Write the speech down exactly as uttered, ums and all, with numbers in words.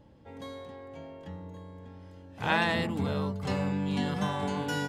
I'd welcome you home.